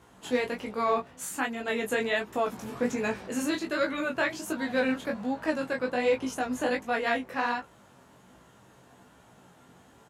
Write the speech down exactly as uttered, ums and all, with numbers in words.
Czuję takiego ssania na jedzenie po dwóch godzinach. Zazwyczaj to wygląda tak, że sobie biorę na przykład bułkę, do tego daję jakiś tam serek, dwa jajka.